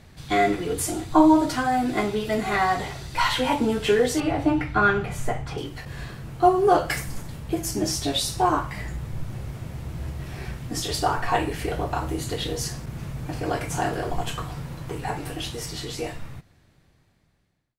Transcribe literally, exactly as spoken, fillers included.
And we would sing all the time, and we even had, gosh, we had New Jersey, I think, on cassette tape. Oh look, it's Mister Spock. Mister Spock, how do you feel about these dishes? I feel like it's highly illogical that you haven't finished these dishes yet.